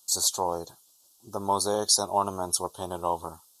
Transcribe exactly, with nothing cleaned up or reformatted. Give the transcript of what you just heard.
destroyed; the mosaics and ornaments were painted over.